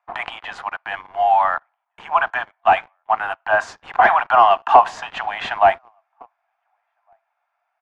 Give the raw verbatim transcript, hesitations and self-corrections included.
Biggie just would have been more, he would have been like one of the best, he probably would have been on a Puff situation like